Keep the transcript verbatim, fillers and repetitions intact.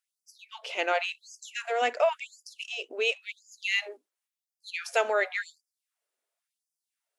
People cannot eat pizza. They're like, "Oh, they used to eat wheat, which is again, you know, somewhere in your"